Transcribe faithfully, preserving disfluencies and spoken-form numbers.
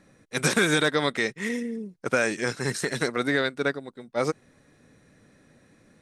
Entonces era como que, o sea, prácticamente era como que un paso.